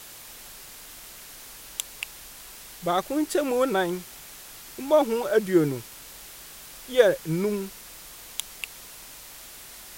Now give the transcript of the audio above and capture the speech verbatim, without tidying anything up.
Baako nkyɛmu nan mmɔ ho aduonu yɛ num.